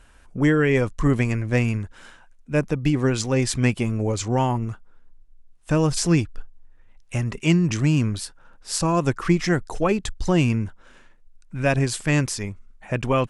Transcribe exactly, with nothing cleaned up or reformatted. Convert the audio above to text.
weary of proving in vain that the beaver's lace-making was wrong, fell asleep, and in dreams saw the creature quite plain that his fancy had dwelt